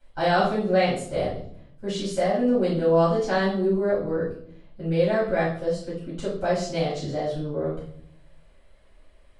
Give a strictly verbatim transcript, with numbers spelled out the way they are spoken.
I often glanced at it, for she sat in the window all the time we were at work and made our breakfast, which we took by snatches as we worked.